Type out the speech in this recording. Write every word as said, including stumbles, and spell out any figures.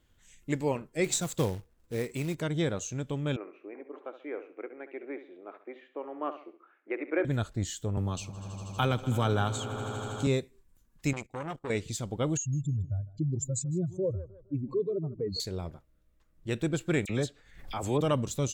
Λοιπόν, έχεις αυτό. Ε, είναι η καριέρα σου, είναι το μέλλον σου, είναι η προστασία σου. Πρέπει να κερδίσεις, να χτίσεις το όνομά σου. Γιατί πρέπει να χτίσεις το όνομά σου. Αλλά κουβαλάς και την εικόνα που έχεις από κάποιο σημείο και μετά και μπροστά σε μια χώρα. Ειδικότερα όταν παίζεις Ελλάδα. Γιατί το είπες πριν, λες, αφού τώρα μπροστά σου